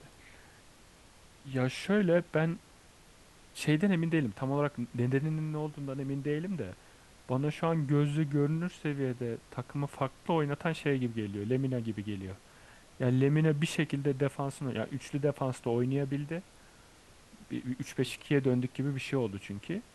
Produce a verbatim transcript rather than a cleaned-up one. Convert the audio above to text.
Ya şöyle ben şeyden emin değilim. Tam olarak nedeninin ne olduğundan emin değilim de. Bana şu an gözle görünür seviyede takımı farklı oynatan şey gibi geliyor. Lemina gibi geliyor. Yani Lemina bir şekilde defansını, ya üçlü defansta oynayabildi. Bir üç beş ikiye döndük gibi bir şey oldu çünkü.